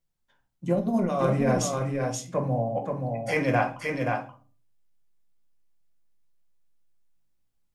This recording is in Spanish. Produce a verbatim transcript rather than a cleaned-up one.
Yo no lo Yo no haría lo así, haría así, como como general. general.